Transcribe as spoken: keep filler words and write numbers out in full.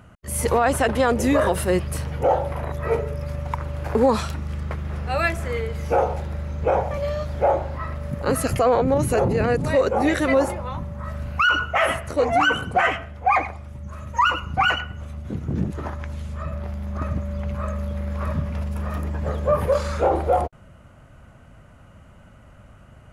Ouais, ça devient dur en fait. Wow. Ah ouais, c'est... À un certain moment, ça devient ouais, trop dur et moi... Hein. C'est trop dur quoi.